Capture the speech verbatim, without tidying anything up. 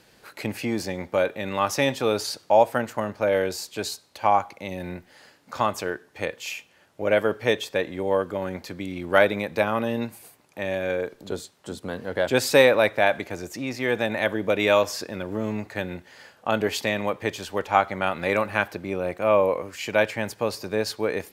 confusing, but in Los Angeles, all French horn players just talk in concert pitch. Whatever pitch that you're going to be writing it down in, uh, just just meant okay. Just say it like that because it's easier. Then everybody else in the room can understand what pitches we're talking about, and they don't have to be like, oh, should I transpose to this? What if